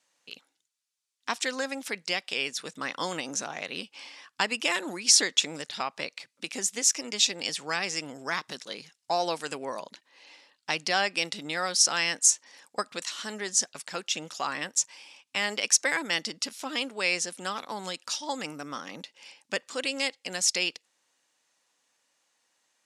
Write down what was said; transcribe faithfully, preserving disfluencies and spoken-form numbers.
After living for decades with my own anxiety, I began researching the topic because this condition is rising rapidly all over the world. I dug into neuroscience, worked with hundreds of coaching clients, and experimented to find ways of not only calming the mind, but putting it in a state